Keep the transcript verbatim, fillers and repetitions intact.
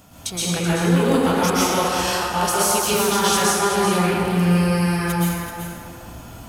Потому что поступив в наше основное